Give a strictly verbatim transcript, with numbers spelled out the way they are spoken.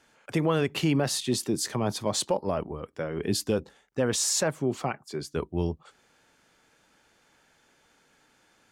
I think one of the key messages that's come out of our Spotlight work, though, is that there are several factors that will